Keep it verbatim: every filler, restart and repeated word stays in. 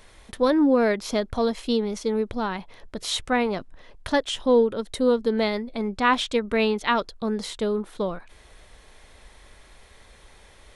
One word, said Polyphemus in reply, but sprang up, clutched hold of two of the men, and dashed their brains out on the stone floor.